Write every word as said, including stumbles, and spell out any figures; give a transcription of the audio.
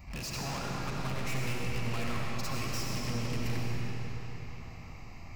It's torn with minor trade and minor tweaks. You can, you can